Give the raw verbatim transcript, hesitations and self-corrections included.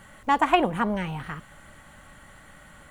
น่าจะให้หนูทำไงอะคะ